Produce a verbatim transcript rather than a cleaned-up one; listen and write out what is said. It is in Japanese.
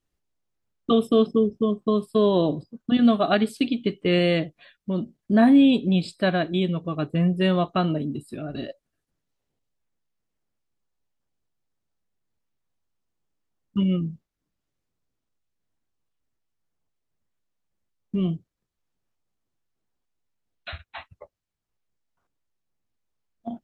そうそうそうそうそうそう。そういうのがありすぎてて、もう何にしたらいいのかが全然わかんないんですよ、あれ。うん、うん。